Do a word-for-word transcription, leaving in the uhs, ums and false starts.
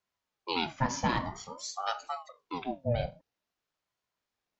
Les façades sont simples et rythmées.